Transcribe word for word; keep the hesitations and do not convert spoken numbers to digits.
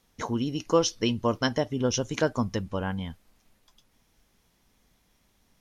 y jurídicos de importancia filosófica contemporánea.